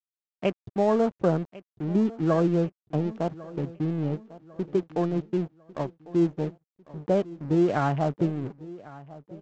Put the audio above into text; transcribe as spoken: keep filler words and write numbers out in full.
At smaller firms, lead lawyers encourage the juniors to take ownership of cases that they are helping with.